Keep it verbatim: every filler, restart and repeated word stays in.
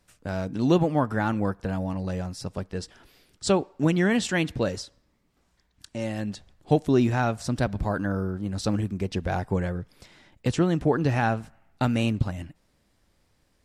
uh, a little bit more groundwork that I want to lay on stuff like this. So when you're in a strange place, and hopefully you have some type of partner, or, you know, someone who can get your back or whatever, it's really important to have a main plan.